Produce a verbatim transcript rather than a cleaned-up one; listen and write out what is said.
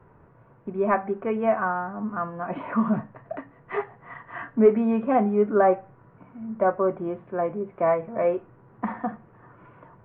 If you have bigger ear, um, I'm not sure. Maybe you can use like double this, like this guy, right?